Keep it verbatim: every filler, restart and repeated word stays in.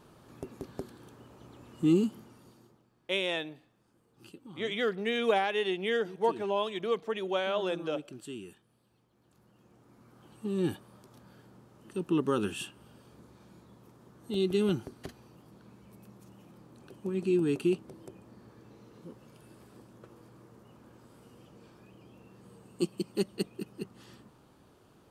Hmm? And you're, you're new at it, and you're working along. You're doing pretty well. Oh, and uh, I can see you. Yeah. Couple of brothers. How you doing? Wakey, wakey.